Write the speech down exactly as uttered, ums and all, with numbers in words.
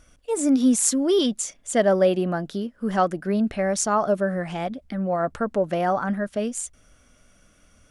"Isn't he sweet?" said a lady monkey who held a green parasol over her head and wore a purple veil on her face.